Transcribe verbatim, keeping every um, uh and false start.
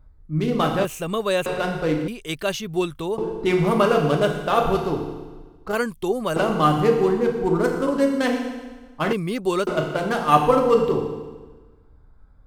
मी माझ्या समवयस्कांपैकी एकाशी बोलतो तेव्हा मला मनस्ताप होतो, कारण तो मला माझे बोलणे पूर्णच करू देत नाही आणि मी बोलत असताना आपण बोलतो.